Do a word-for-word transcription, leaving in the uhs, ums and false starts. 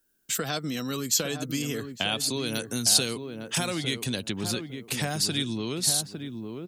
for having me. I'm really excited to be here. Absolutely. And so how do we get connected? Was it Cassidy Lewis? Cassidy Lewis?